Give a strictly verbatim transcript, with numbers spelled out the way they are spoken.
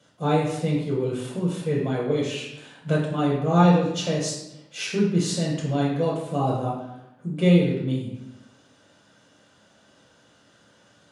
I think you will fulfill my wish that my bridal chest should be sent to my godfather, who gave it me.